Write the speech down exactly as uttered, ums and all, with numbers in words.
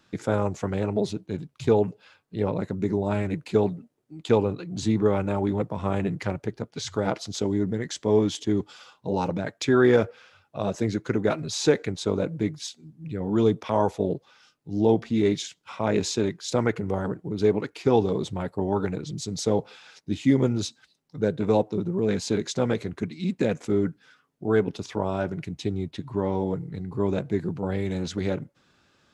found from animals that, that had killed, you know, like a big lion had killed killed a zebra, and now we went behind and kind of picked up the scraps. And so we would have been exposed to a lot of bacteria, uh, things that could have gotten us sick. And so that big, you know, really powerful, low pH, high acidic stomach environment was able to kill those microorganisms. And so the humans that developed the, the really acidic stomach and could eat that food were able to thrive and continue to grow and, and grow that bigger brain. And as we had